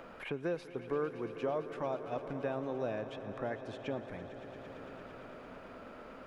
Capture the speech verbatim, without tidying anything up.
After this, the bird would jog-trot up and down the ledge and practice jumping.